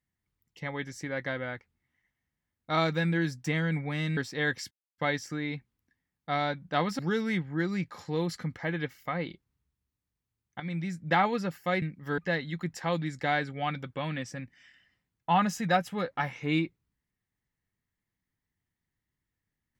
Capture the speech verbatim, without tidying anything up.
Can't wait to see that guy back. Uh, then there's Darren Wynn versus Eric Spicely. Uh, that was a really, really close competitive fight. I mean, these that was a fight that you could tell these guys wanted the bonus. And honestly, that's what I hate.